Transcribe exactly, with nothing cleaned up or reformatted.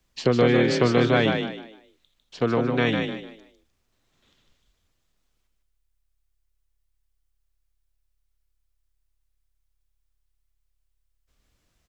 Solo es, solo es ahí, solo una I.